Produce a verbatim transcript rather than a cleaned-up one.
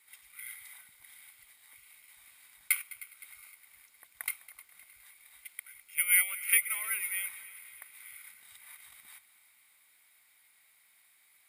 Can't believe I got one taken already, man.